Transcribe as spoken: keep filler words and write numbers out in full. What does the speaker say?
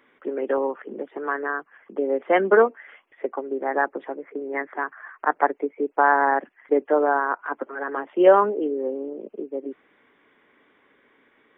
primeiro fin de semana de decembro. Se convidará pois a veciñanza a participar de toda a programación e de, e de